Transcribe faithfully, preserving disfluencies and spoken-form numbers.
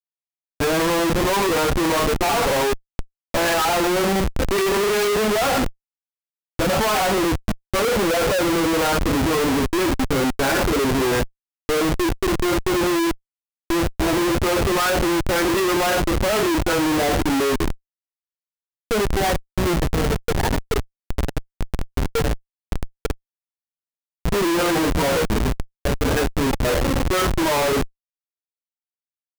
Then I'm going to come over there to on the Tahoe, and I wouldn't be able to get anything done. That's why I mean, personally, that's why we maybe not to be going to the gym, because that's what it is. And it's just good for me, just having a social life and trying to be a life of fun and something that can live. First of all,